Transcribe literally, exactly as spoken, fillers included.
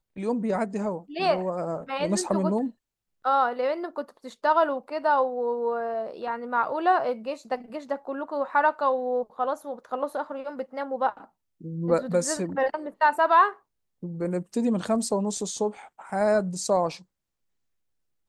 اليوم بيعدي هوا اللي ليه؟ هو مع ان بنصحى من انتوا كنتوا النوم. اه لان كنتوا بتشتغلوا وكده، ويعني معقولة الجيش ده الجيش ده كلكم حركة وخلاص، وبتخلصوا اخر يوم بتناموا بقى؟ ب- انتوا بس بتبتدوا البرنامج من الساعة سبعة؟ بنبتدي من خمسة ونص الصبح لحد الساعة عشرة.